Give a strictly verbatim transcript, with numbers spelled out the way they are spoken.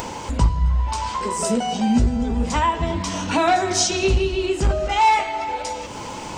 'Cause if you haven't heard, she's a